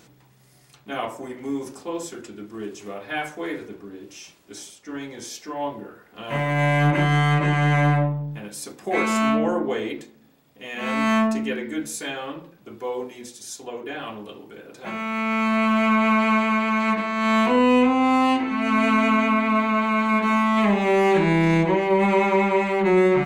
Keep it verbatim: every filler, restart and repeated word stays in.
Now if we move closer to the bridge, about halfway to the bridge, the string is stronger. Uh, and it supports more weight, and to get a good sound, the bow needs to slow down a little bit. Uh,